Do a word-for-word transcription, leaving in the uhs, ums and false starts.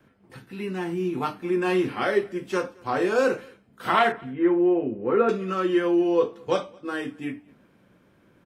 थकली नाही, वाकली नाही, हाय तिच्यात फायर. खाट येवो, वळण न येवो, होत नाही ती